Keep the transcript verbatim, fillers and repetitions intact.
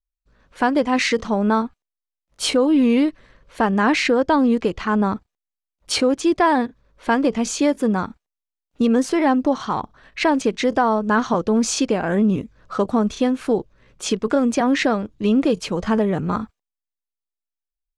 反给他石头呢？求鱼，反拿蛇当鱼给他呢？求鸡蛋，反给他蝎子呢？你们虽然不好，尚且知道拿好东西给儿女，何况天父，岂不更将圣灵给求他的人吗？